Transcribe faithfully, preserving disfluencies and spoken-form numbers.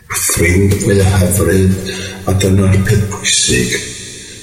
ffrind mwyaf hyfryd, a dyna'r peth pwysig.